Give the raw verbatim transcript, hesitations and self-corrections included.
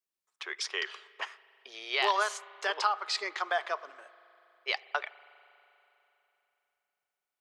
To escape. Yes. Well, that, that topic's going to come back up in a minute. Yeah, okay.